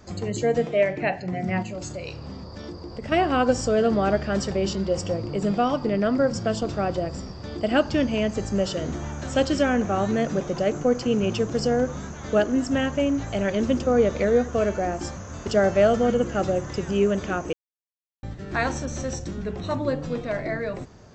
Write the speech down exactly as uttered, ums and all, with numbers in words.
to ensure that they are kept in their natural state. The Cuyahoga Soil and Water Conservation District is involved in a number of special projects that help to enhance its mission, such as our involvement with the Dike fourteen Nature Preserve, wetlands mapping, and our inventory of aerial photographs, which are available to the public to view and copy. I also assist the public with our aerial